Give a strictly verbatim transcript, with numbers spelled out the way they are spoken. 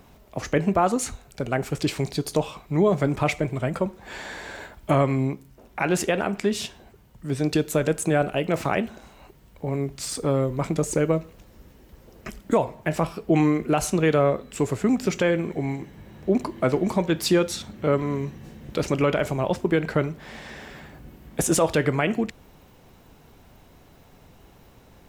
auf Spendenbasis, denn langfristig funktioniert es doch nur, wenn ein paar Spenden reinkommen. Ähm, alles ehrenamtlich. Wir sind jetzt seit letztem Jahr ein eigener Verein und äh, machen das selber. Ja, einfach um Lastenräder zur Verfügung zu stellen, um un- also unkompliziert, ähm, dass man die Leute einfach mal ausprobieren können. Es ist auch der Gemeingut.